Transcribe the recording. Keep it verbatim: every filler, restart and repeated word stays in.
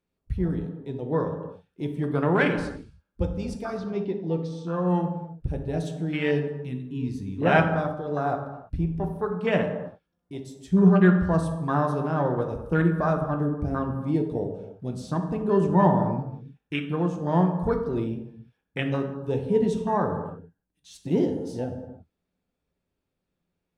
period, in the world, if you're going to race. But these guys make it look so pedestrian and easy, yeah. lap after lap. People forget it's two hundred plus miles an hour with a thirty-five hundred pound vehicle. When something goes wrong, it goes wrong quickly, and the, the hit is hard. It just is. Yeah.